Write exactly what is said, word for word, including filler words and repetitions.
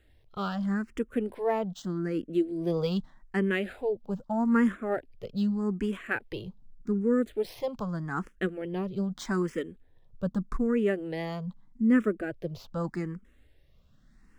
I have to congratulate you, Lily, and I hope with all my heart that you will be happy." The words were simple enough and were not ill-chosen, but the poor young man never got them spoken.